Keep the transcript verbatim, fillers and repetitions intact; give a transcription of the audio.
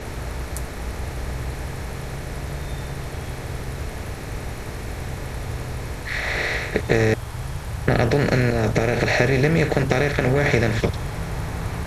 أظن أن طريق الحرير لم يكن طريقا واحدا فقط.